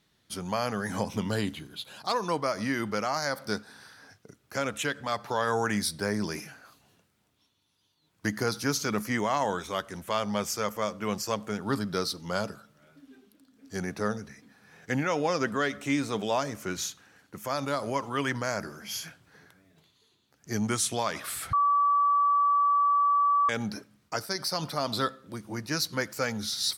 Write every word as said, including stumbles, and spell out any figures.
and minoring on the majors. I don't know about you, but I have to kind of check my priorities daily, because just in a few hours I can find myself out doing something that really doesn't matter in eternity. And you know, one of the great keys of life is to find out what really matters in this life. And I think sometimes there, we, we just make things